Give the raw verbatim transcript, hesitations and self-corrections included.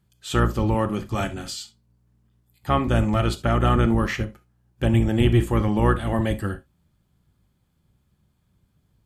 Serve the Lord with gladness. Come then, let us bow down and worship, bending the knee before the Lord our Maker.